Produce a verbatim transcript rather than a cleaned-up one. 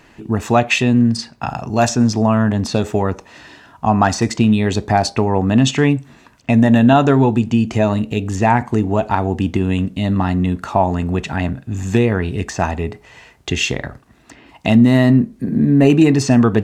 reflections, uh, lessons learned, and so forth on my sixteen years of pastoral ministry. And then another will be detailing exactly what I will be doing in my new calling, which I am very excited to share. And then maybe in December, but